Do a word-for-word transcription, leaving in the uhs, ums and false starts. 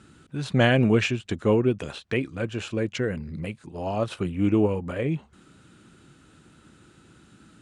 This man wishes to go to the state legislature and make laws for you to obey?